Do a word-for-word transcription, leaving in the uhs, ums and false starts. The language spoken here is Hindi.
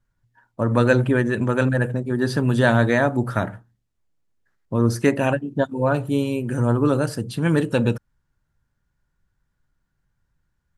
और बगल की वजह बगल में रखने की वजह से मुझे आ गया बुखार। और उसके कारण क्या हुआ कि घर वालों को लगा सच्ची में मेरी तबीयत।